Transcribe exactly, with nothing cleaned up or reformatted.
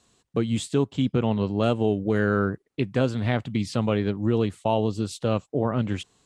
but you still keep it on a level where it doesn't have to be somebody that really follows this stuff or understands